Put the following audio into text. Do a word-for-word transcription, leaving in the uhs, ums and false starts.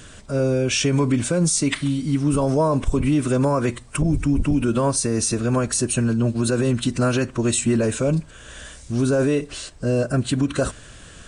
euh, chez Mobile Fun, c'est qu'il vous envoie un produit vraiment avec tout, tout, tout dedans. C'est vraiment exceptionnel. Donc vous avez une petite lingette pour essuyer l'iPhone. Vous avez euh, un petit bout de carton